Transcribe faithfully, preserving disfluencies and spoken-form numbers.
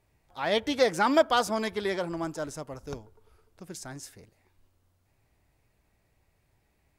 I I T के exam में पास होने के लिए अगर हनुमान चालीसा पढ़ते हो तो फिर साइंस फेल है।